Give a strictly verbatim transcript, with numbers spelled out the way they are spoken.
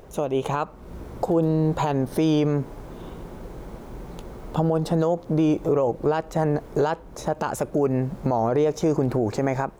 สวัสดีครับคุณแผ่นฟิล์มพมลชนกดีโรกรัชรัชตะสกุลหมอเรียกชื่อคุณถูกใช่ไหมครับ